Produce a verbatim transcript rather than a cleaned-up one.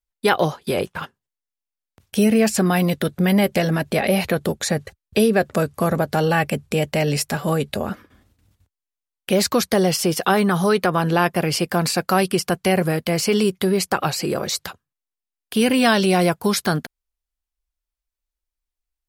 ja ohjeita. Kirjassa mainitut menetelmät ja ehdotukset eivät voi korvata lääketieteellistä hoitoa. Keskustele siis aina hoitavan lääkärisi kanssa kaikista terveyteesi liittyvistä asioista. Kirjailija ja kustantaja